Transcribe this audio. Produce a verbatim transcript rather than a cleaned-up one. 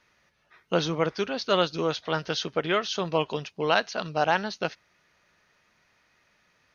Les obertures de les dues plantes superiors són balcons volats amb baranes de ferro.